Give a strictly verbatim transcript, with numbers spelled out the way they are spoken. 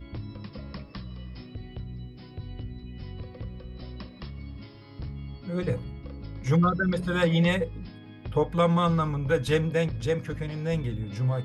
Öyle. Cuma'da mesela yine toplanma anlamında cemden cem kökeninden geliyor. Cuma